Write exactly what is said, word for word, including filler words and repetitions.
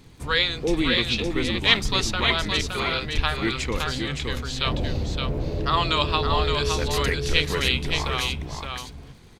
Rain or we aim plus I might make a timer for YouTube, so I don't know how long this is going to take me.